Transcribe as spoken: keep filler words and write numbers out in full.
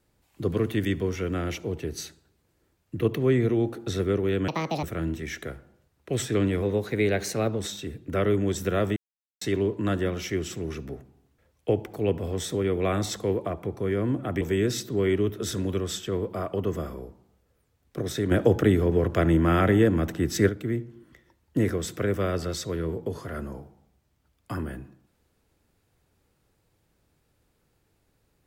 Dobrotivý Bože, náš Otec, do Tvojich rúk zverujeme pápeža Františka. Posilni ho vo chvíľach slabosti, daruj mu zdravie a silu na ďalšiu službu. Obklop ho svojou láskou a pokojom, aby viesť Tvoj ľud s múdrosťou a odvahou. Prosíme o príhovor Panny Márie, Matky Cirkvi, nech ho sprevádza svojou ochranou. Amen.